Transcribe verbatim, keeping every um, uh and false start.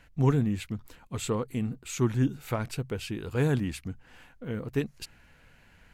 modernisme, og så en solid faktabaseret realisme. Og den